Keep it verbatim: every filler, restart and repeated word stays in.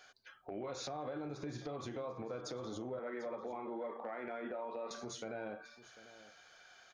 U S A väljendas teisipäeval sügavat muret seoses uue vägivallapuhanguga Ukraina idaosas, kus Vene